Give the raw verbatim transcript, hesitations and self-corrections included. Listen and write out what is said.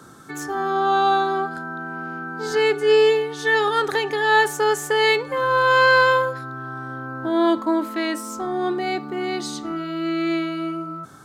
tort. J'ai dit, je rendrai grâce au Seigneur en confessant mes péchés.